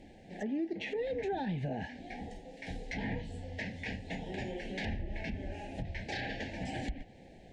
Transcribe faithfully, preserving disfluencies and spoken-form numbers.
Are you the train driver? Yes.